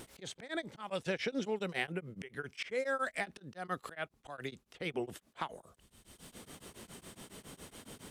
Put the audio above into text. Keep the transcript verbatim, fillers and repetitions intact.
Hispanic politicians will demand a bigger chair at the Democrat Party table of power.